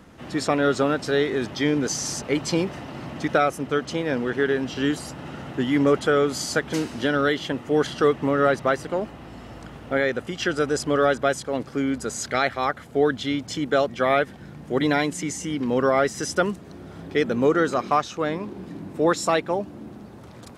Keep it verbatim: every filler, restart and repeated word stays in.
Tucson, Arizona. Today is June the eighteenth, two thousand thirteen, and we're here to introduce the U-Moto's second generation four-stroke motorized bicycle. Okay, the features of this motorized bicycle includes a Skyhawk four G T-belt drive, forty-nine C C motorized system. Okay, the motor is a Hoshwang four cycle.